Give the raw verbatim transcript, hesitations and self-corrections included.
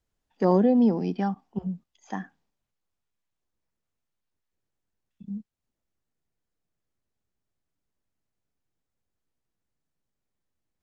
여름이 오히려 음, 싸. 음,